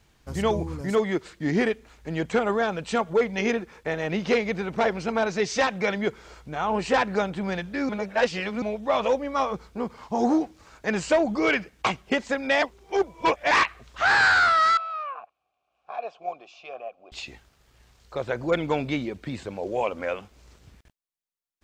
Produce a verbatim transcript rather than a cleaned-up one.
That's you know, cool. you know, you you hit it and you turn around and chump waiting to hit it, and, and he can't get to the pipe, and somebody say shotgun him. You now I don't shotgun too many dudes. Like that shit, my brother, open your mouth. Oh, and it's so good it hits him there. I just wanted to share that with you, cause I wasn't gonna give you a piece of my watermelon.